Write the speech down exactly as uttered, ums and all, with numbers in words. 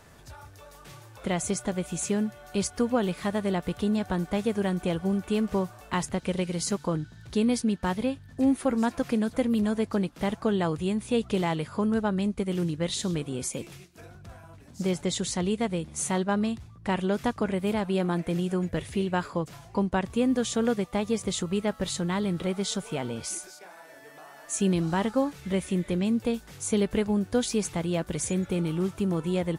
Tras esta decisión, estuvo alejada de la pequeña pantalla durante algún tiempo, hasta que regresó con ¿Quién es mi padre?, un formato que no terminó de conectar con la audiencia y que la alejó nuevamente del universo Mediaset. Desde su salida de Sálvame, Carlota Corredera había mantenido un perfil bajo, compartiendo solo detalles de su vida personal en redes sociales. Sin embargo, recientemente, se le preguntó si estaría presente en el último día del